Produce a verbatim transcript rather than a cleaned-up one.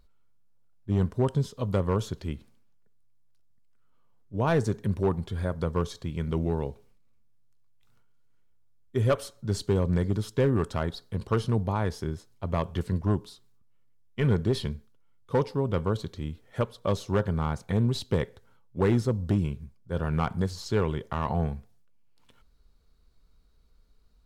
The importance of diversity. Why is it important to have diversity in the world? It helps dispel negative stereotypes and personal biases about different groups. In addition, cultural diversity helps us recognize and respect ways of being that are not necessarily our own.